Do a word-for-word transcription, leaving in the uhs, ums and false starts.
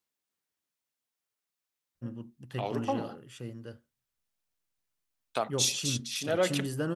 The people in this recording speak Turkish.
Yani bu, bu Avrupa mı? teknoloji şeyinde. Tamam. Yok, Ç- Ç- Çin. Çin'e Yani Çin rakip bizden